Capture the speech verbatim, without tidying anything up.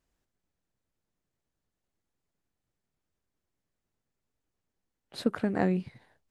شكرا قوي.